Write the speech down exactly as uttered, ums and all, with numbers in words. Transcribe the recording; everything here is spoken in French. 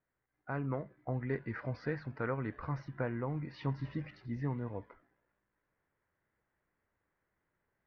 Allemand, anglais et français sont alors les principales langues scientifiques utilisées en Europe.